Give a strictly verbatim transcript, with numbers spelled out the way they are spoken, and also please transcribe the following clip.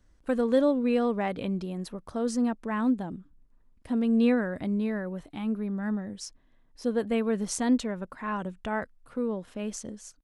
for the little real red Indians were closing up round them, coming nearer and nearer with angry murmurs, so that they were the center of a crowd of dark, cruel faces.